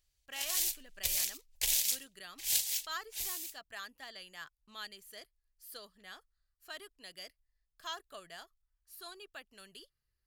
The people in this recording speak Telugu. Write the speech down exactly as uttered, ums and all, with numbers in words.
ప్రయాణికుల ప్రయాణం, గురుగ్రామ్, పారిశ్రామిక ప్రాంతాలైన మానేసర్, సోహ్నా, ఫరూఖ్నగర్, ఖార్ఖౌడా, సోనిపట్ నుండి